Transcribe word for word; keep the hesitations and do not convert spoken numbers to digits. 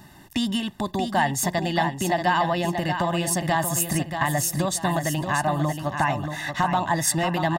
Tigil putukan sa kanilang pinag-aawayang teritoryo sa Gaza Strip alas dos ng madaling araw local time, habang alas nuwebe naman